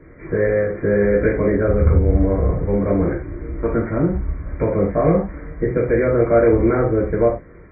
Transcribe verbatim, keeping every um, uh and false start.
Se, se preconizează că vom, vom rămâne. Tot în sală? Tot în sală. Este o perioadă în care urmează ceva